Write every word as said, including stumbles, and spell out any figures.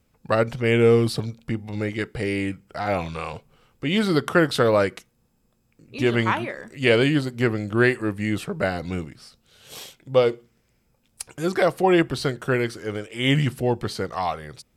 Rotten Tomatoes, some people may get paid. I don't know. But usually the critics are like usually giving higher. Yeah, they're usually giving great reviews for bad movies. But it's got forty-eight percent critics and an eighty-four percent audience.